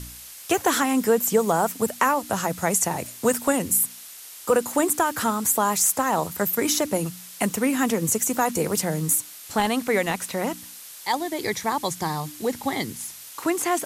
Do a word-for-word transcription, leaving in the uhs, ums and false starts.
Get the high-end goods you'll love without the high price tag with Quince. Go to quince.com slash style for free shipping and three sixty-five day returns. Planning for your next trip? Elevate your travel style with Quince. Quince has